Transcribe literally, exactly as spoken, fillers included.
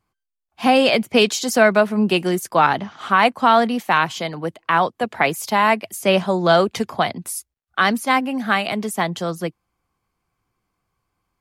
Hey, it's Paige DeSorbo from Giggly Squad. High quality fashion without the price tag. Say hello to Quince. I'm snagging high-end essentials like